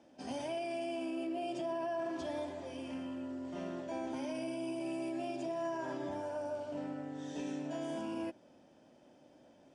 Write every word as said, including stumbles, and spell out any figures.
Lay me down gently, lay me down low.